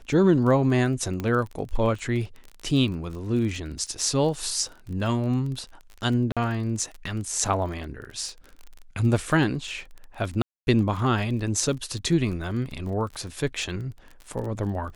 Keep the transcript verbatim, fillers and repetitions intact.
German romance and lyrical poetry teem with allusions to sylphs, gnomes, undines, and salamanders. And the French have not been behind in substituting them in works of fiction for their more